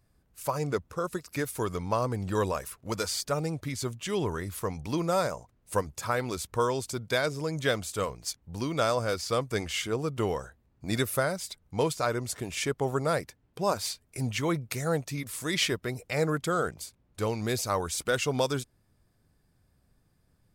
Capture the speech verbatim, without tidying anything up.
Find the perfect gift for the mom in your life with a stunning piece of jewelry from Blue Nile. From timeless pearls to dazzling gemstones, Blue Nile has something she'll adore. Need it fast? Most items can ship overnight. Plus, enjoy guaranteed free shipping and returns. Don't miss our special Mother's